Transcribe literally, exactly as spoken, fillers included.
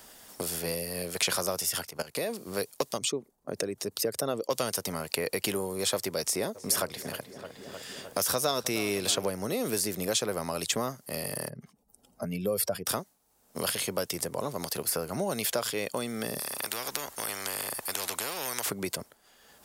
ו... וכשחזרתי שיחקתי בהרכב, ועוד פעם שוב, הייתה לי פציעה קטנה, ועוד פעם יצאתי מהרכב, כאילו ישבתי ביציאה, משחק לפני כן. אז חזרתי לשבוע אימונים, וזיו ניגש אליי ואמר לי, תשמע, אני לא אפתח איתך, ואחרי חיבדתי את זה בעולם, ואמרתי לו בסדר גמור, אני אפתח או עם אדוארדו, או עם אדוארדו גרו, או עם אופק ביטון.